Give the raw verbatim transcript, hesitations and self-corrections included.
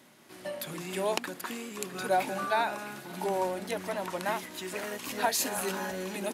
ibyo turahunga ubwo ngiye kubona mbona hashize iminota